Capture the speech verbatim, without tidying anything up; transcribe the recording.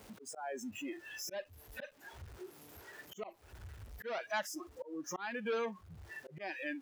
as high as you can. Set, hit, jump. Good, excellent. What we're trying to do, again, and